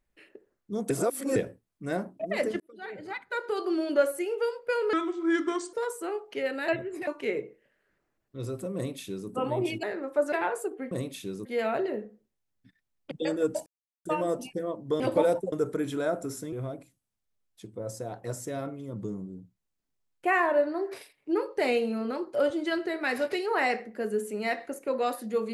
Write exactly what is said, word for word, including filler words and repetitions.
Não tem Exatamente. Né? Não é, tem tipo, já, já que tá todo mundo assim, vamos pelo menos rir da situação, porque, né? Dizer o quê? Exatamente, exatamente. Vamos rir, né? Vamos fazer graça, porque, porque olha... Ainda, tu tem uma, tu tem uma banda, qual é a tua banda predileta, assim, rock? Tipo, essa é a, essa é a minha banda. Cara, não, não tenho, não, hoje em dia não tenho mais. Eu tenho épocas, assim, épocas que eu gosto de ouvir